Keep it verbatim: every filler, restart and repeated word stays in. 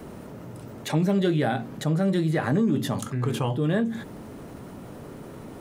정상적이 정상적이지 않은 요청 음. 그렇죠. 또는